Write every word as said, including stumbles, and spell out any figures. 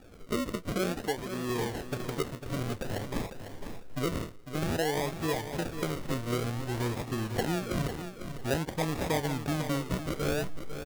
one twenty-seven B B